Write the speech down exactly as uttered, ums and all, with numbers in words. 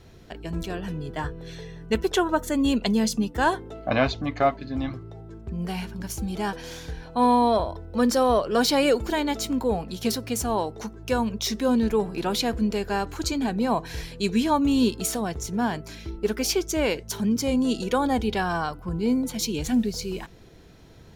연결합니다. 네, 페트로브 박사님 안녕하십니까? 안녕하십니까, 피디님. 네, 반갑습니다. 어, 먼저 러시아의 우크라이나 침공이 계속해서 국경 주변으로 이 러시아 군대가 포진하며 이 위험이 있어 왔지만 이렇게 실제 전쟁이 일어나리라고는 사실 예상되지 않습니다.